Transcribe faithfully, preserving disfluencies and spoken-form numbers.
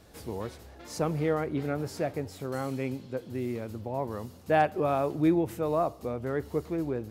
floors, some here even on the second surrounding the, the, uh, the ballroom, that uh, we will fill up uh, very quickly with